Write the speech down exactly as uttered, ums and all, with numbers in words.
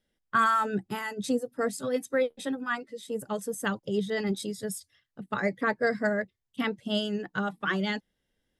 Um, and she's a personal inspiration of mine because she's also South Asian and she's just a firecracker. Her campaign uh, finance